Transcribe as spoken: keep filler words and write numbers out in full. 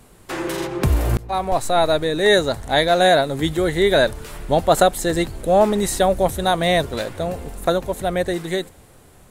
Fala moçada, beleza? Aí galera, no vídeo de hoje aí, galera, vamos passar pra vocês aí como iniciar um confinamento, galera. Então, fazer um confinamento aí do jeito